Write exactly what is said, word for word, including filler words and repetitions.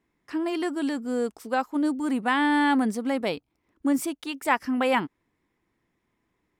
जाखांनाय लोगो लोगो खुगाखौनो बोरैबा मोनजोबलायबाय। मोनसे केक जाखांबाय आं।